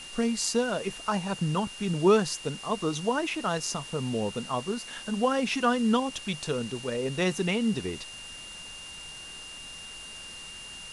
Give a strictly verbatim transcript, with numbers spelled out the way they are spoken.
Pray, sir, if I have not been worse than others, why should I suffer more than others, and why should I not be turned away, and there's an end of it?